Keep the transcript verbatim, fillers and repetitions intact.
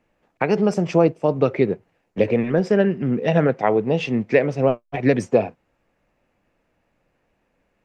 حاجات مثلا شويه فضه كده. لكن مثلا م- احنا ما اتعودناش ان تلاقي مثلا واحد لابس ذهب.